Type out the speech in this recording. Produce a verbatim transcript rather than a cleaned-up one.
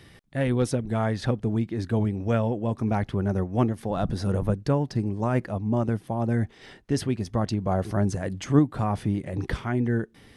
Hey, what's up, guys? Hope the week is going well. Welcome back to another wonderful episode of Adulting Like a Mother Father. This week is brought to you by our friends at Drew Coffee and Kinder.